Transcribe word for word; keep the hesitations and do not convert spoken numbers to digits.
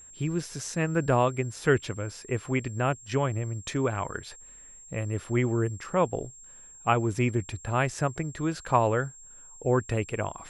He was to send the dog in search of us if we did not join him in two hours, and if we were in trouble, I was either to tie something to his collar or take it off.